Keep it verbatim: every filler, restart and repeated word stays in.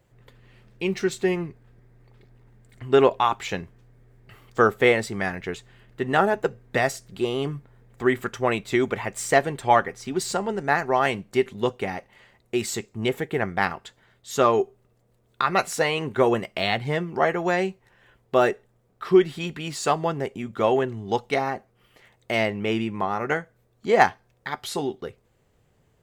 Interesting little option for fantasy managers. Did not have the best game, three for twenty-two, but had seven targets. He was someone that Matt Ryan did look at a significant amount. So I'm not saying go and add him right away, but could he be someone that you go and look at and maybe monitor? Yeah, absolutely.